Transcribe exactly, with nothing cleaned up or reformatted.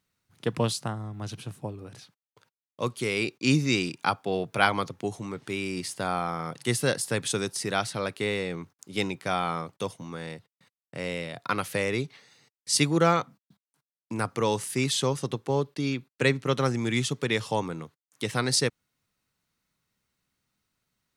και πώς θα μαζέψω followers. Οκ, okay, ήδη από πράγματα που έχουμε πει στα, και στα, στα επεισόδια της σειράς, αλλά και γενικά το έχουμε ε, αναφέρει. Σίγουρα να προωθήσω, θα το πω ότι πρέπει πρώτα να δημιουργήσω περιεχόμενο και θα είναι σε